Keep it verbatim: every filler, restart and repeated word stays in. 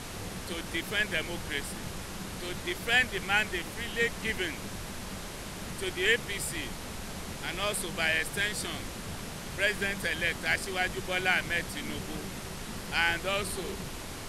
to defend democracy, to defend the mandate freely given to the A P C and also by extension President-elect Asiwaju Bola Ahmed Tinubu, and also